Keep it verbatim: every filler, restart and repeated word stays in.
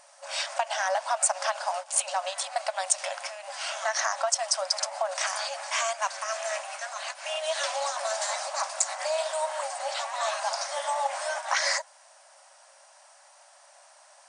ปัญหาและความสำคัญของสิ่งเหล่านี้ที่มันกำลังจะเกิดขึ้นนะคะก็เชิญชวนทุกๆคนค่ะเห็นแพนแบบตามงานนี้ตลอดแฮปปี้ไหมคะเวลามางานที่แบบได้ร่วมมือได้ทำอะไรแบบเพื่อโลกเพื่อ